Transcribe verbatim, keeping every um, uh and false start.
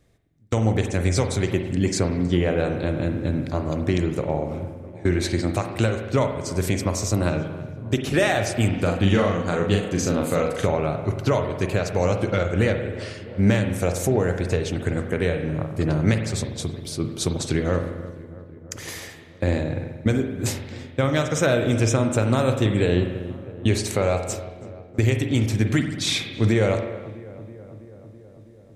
de objekten finns också, vilket liksom ger en, en, en annan bild av hur du ska liksom tackla uppdraget. Så det finns massa sådana här. Det krävs inte att du gör de här objektiserna för att klara uppdraget. Det krävs bara att du överlever. Men för att få reputation och kunna uppgradera dina, dina mechs och sånt så, så, så måste du göra det. Eh, men det, det var en ganska så här intressant så här narrativ grej, just för att det heter Into the Breach, och det gör att